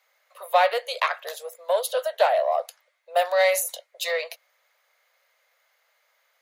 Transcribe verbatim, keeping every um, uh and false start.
provided the actors with most of their dialogue memorized during